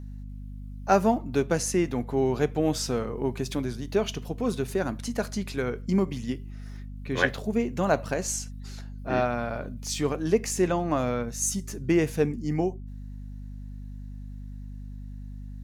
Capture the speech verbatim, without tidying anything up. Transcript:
Avant de passer donc aux réponses, heu, aux questions des auditeurs, je te propose de faire un petit article immobilier que j'ai Ouais. trouvé dans la presse, Mmh. heu, sur l'excellent, heu, site B F M Immo.